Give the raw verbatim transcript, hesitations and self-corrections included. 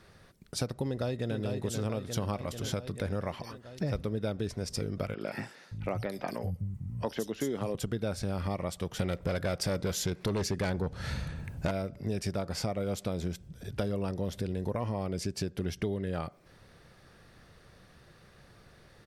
Sä et ole kumminkaan ikinä, niin kuin sä sanoit, että se on harrastus, sä et ole tehnyt rahaa. Ei. Sä et ole mitään bisnestä ympärille rakentanut. Onko joku syy, haluatko pitää siihen harrastuksen, että pelkäät sä, että jos siitä tulisi ikään kuin, ää, niin että siitä alkaisi saada jostain syystä tai jollain konstilla niin kuin rahaa, niin sitten siitä tulisi duunia.